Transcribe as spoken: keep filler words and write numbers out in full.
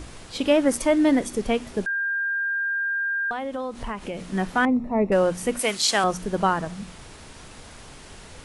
She gave us ten minutes to take to the lighted old packet and a fine cargo of six-inch shells to the bottom.